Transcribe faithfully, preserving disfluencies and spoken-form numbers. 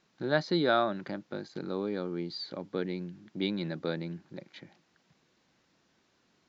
the lesser you are on campus, the lower your risk of burning, being in a burning lecture.